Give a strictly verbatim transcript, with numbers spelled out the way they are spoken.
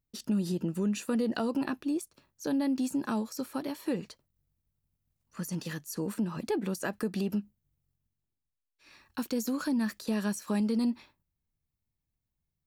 nicht nur jeden Wunsch von den Augen abliest, sondern diesen auch sofort erfüllt. Wo sind ihre Zofen heute bloß abgeblieben? Auf der Suche nach Chiaras Freundinnen